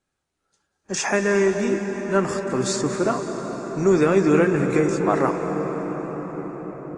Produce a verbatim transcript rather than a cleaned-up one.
Acḥal ayagi la nxeṭṭeb s tuffra, nnuda idurar n Bgayet merra.